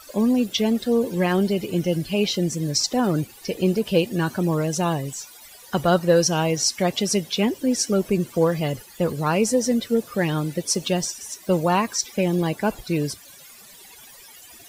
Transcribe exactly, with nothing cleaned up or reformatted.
only gentle, rounded indentations in the stone to indicate Nakamura's eyes. Above those eyes stretches a gently sloping forehead that rises into a crown that suggests the waxed fan-like updos.